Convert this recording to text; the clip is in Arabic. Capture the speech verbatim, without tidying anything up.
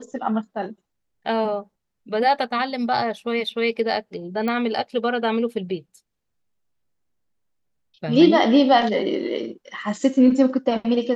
بس يبقى مختلف. اه، بدأت اتعلم بقى شوية شوية كده اكل ده، انا اعمل اكل بره ده اعمله في البيت. ليه فاهماني؟ بقى ليه بقى ال- حسيتي ان انت ممكن تعملي كده